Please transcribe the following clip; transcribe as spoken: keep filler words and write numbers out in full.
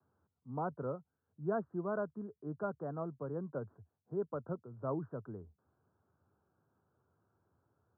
मात्र या शिवारातील एका कॅनॉलपर्यंतच हे पथक जाऊ शकले.